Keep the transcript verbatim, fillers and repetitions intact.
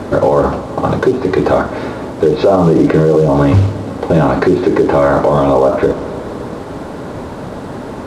or on acoustic guitar. There's sound that you can really only play on acoustic guitar or on electric.